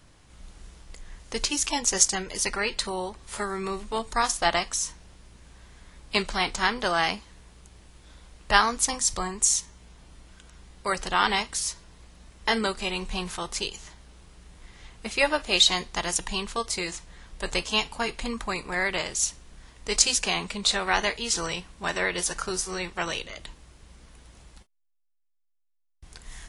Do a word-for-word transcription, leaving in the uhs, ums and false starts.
The T-Scan system is a great tool for removable prosthetics, implant time delay, balancing splints, orthodontics, and locating painful teeth. If you have a patient that has a painful tooth but they can't quite pinpoint where it is, the T-Scan can show rather easily whether it is occlusally related.